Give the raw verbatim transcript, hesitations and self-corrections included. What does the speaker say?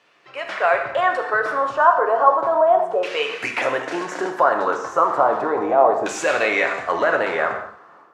gift card, and a personal shopper to help with the landscaping. Become an instant finalist sometime during the hours of seven a.m., eleven a.m.,